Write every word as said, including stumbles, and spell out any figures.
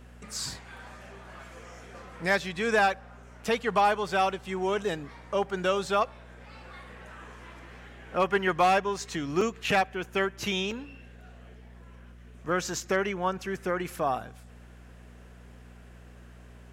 And as you do that, take your Bibles out if you would and open those up. Open your Bibles to Luke chapter thirteen, verses thirty-one through thirty-five.